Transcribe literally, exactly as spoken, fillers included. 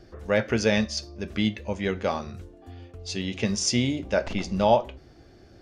represents the bead of your gun. So you can see that he's not